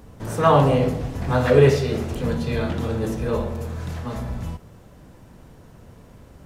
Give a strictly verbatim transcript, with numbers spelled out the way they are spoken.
素直になんか嬉しい気持ちがあるんですけど、まあ